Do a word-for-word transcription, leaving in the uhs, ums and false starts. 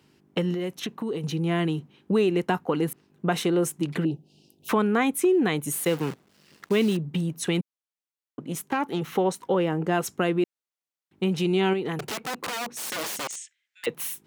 electrical engineering, where he later collect bachelor's degree. For nineteen ninety-seven, when he be twenty, he start in first oil and gas private engineering and technical services.